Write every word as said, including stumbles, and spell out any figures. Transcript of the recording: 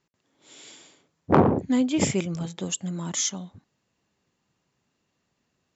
найди фильм воздушный маршал